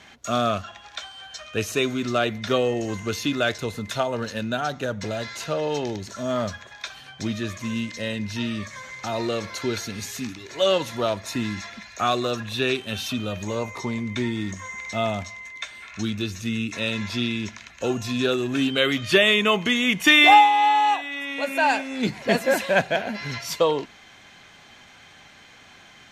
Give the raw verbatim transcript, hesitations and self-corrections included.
Uh, they say we like goals, but she lactose intolerant, and now I got black toes. Uh, we just D and G. I love Twist, and she loves Ralph T. I love J, and she love Love Queen B. Uh, we just D and G. O G of the lead, Mary Jane on B E T. Whoa! What's up? That's so.